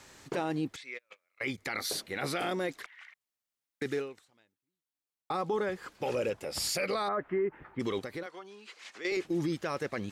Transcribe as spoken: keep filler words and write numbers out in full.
Tání přijel rejtarsky na zámek, by byl v samém táborech, povedete sedláky, ti budou taky na koních, vy uvítáte paní